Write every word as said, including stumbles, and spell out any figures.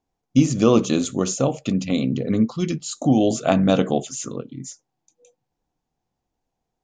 These villages were self-contained and included schools and medical facilities.